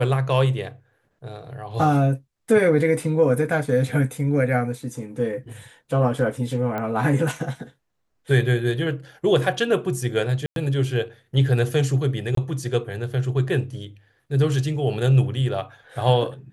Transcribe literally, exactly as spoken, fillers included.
会拉高一点，嗯，然后啊，对，我这个听过，我在大学的时候听过这样的事情。对，张老师把平时分往上拉一拉。对对对，就是如果他真的不及格，那就真的就是你可能分数会比那个不及格本人的分数会更低，那都是经过我们的努力了，然后